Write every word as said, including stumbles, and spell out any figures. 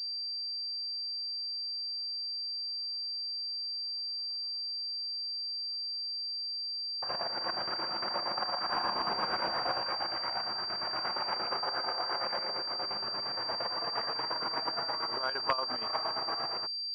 Right above me.